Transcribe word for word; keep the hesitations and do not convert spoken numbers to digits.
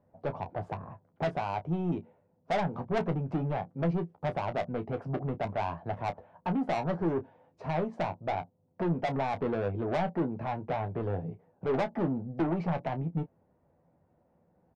เจ้าของภาษาภาษาที่ฝรั่งเขาพูดกันจริงๆอ่ะไม่ใช่ภาษาแบบในเท็กซ์บุ๊กในตำรานะครับอันที่สองก็คือใช้ศัพท์แบบกึ่งตำราไปเลยหรือว่ากึ่งทางการไปเลยหรือว่ากึ่งดูวิชาการนิดๆ